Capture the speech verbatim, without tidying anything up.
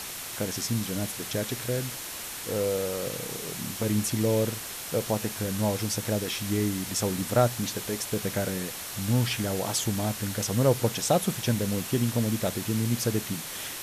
care se simt jenați de ceea ce cred, părinților, poate că nu au ajuns să creadă și ei, li s-au livrat niște texte pe care nu și le-au asumat încă sau nu le-au procesat suficient de mult, fie din comoditate, fie din lipsă de timp,